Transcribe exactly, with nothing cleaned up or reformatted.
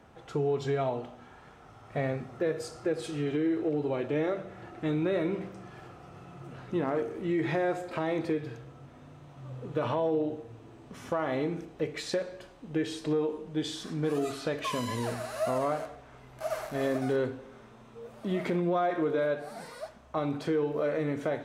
towards the old, and that's that's what you do all the way down. And then, you know, you have painted the whole frame except this little this middle section here, all right? And uh, you can wait with that until, uh, and in fact